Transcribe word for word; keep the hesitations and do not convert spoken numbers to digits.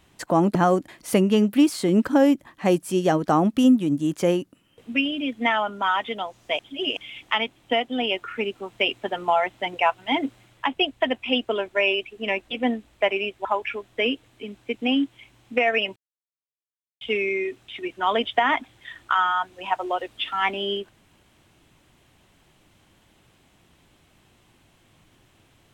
港頭承認 Reed 選區係自由黨邊緣議席。Reed is now a marginal seat, and it's certainly a critical seat for the Morrison government. I think for the people of Reed, you know, given that it is a cultural seat in Sydney, it's very important to to acknowledge that. Um, we have a lot of Chinese